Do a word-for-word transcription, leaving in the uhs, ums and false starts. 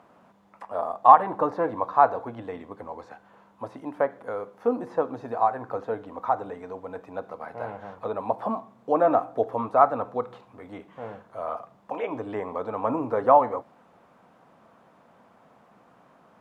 art and culture की मखादा अखोगी लेरिबा कनोगसे मसी in fact film itself Masih art and culture की मखादा लेगदोब नति नत्तबा हाइता अदुना मफम ओनना पोफम जादना pot खिनबगी पंगलेंग the Laing अदुना मनुंग the याविबा